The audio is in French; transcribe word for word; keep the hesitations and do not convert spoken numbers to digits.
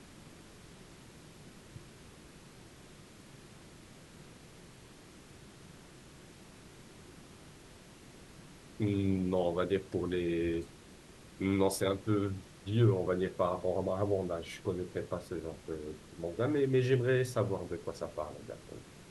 Hmm, Non, on va dire pour les... Non, c'est un peu vieux, on va dire, par rapport à moi. À mon âge. Je ne connaîtrais pas ce genre de manga, mais, mais j'aimerais savoir de quoi ça parle exactement.